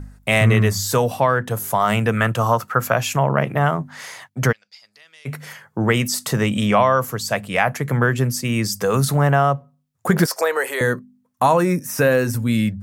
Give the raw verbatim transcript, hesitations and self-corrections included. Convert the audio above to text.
And mm. it is so hard to find a mental health professional right now. During the pandemic, rates to the E R for psychiatric emergencies, those went up. Quick disclaimer here. Ollie says we